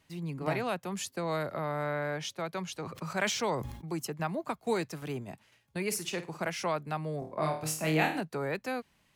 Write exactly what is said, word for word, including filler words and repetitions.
Извини, говорила да. о том, что, э, что о том, что хорошо быть одному какое-то время, но если человеку хорошо одному э, постоянно, то это